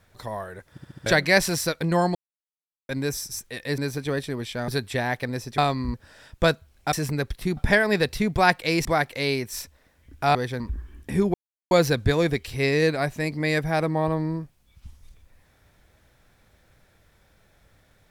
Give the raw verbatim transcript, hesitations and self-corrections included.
card, which I guess is normal in this in this situation. It was shown. It was a jack in this situation. Um, but uh, this isn't the two. Apparently, the two black ace, black eights. Uh, who was it? Billy the Kid, I think, may have had him on him.